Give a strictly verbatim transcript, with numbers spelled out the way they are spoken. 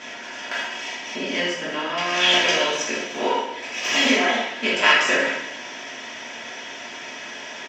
He is the naughty little scoop. Whoa. Anyway, he attacks her.